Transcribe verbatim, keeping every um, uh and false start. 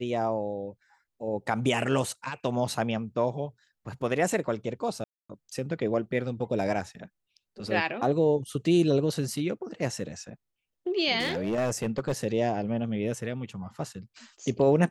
o, o cambiar los átomos a mi antojo, pues podría ser cualquier cosa. Siento que igual pierde un poco la gracia. Entonces, claro. algo sutil, algo sencillo podría ser ese. Bien. La vida, siento que sería, al menos mi vida sería mucho más fácil. Sí. Tipo una